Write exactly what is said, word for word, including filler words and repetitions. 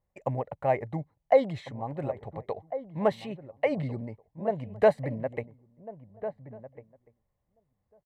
ꯑꯃꯣꯠ-ꯑꯀꯥꯏ ꯑꯗꯨ ꯑꯩꯒꯤ ꯁꯨꯃꯥꯡꯗ ꯂꯪꯊꯣꯛꯄ ꯇꯣꯛꯑꯣ꯫ ꯃꯁꯤ ꯑꯩꯒꯤ ꯌꯨꯝꯅꯤ, ꯅꯪꯒꯤ ꯗꯁꯠꯕꯤꯟ ꯅꯠꯇꯦ!